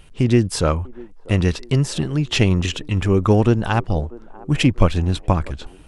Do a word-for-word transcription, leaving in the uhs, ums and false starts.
He did so, and it instantly changed into a golden apple, which he put in his pocket.